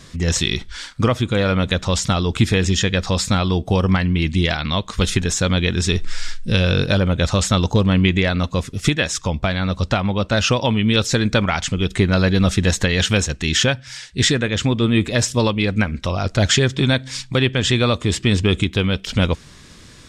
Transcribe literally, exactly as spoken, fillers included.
egyező, grafikai elemeket használó, kifejezéseket használó kormánymédiának, vagy Fidesz-szel megegyező elemeket használó kormánymédiának, a Fidesz kampányának a támogatása, ami miatt szerintem rács mögött kéne legyen a Fidesz teljes vezetése, és érdekes módon ők ezt valamiért nem találták sértőnek, vagy éppenséggel a közpénzből kitömött meg a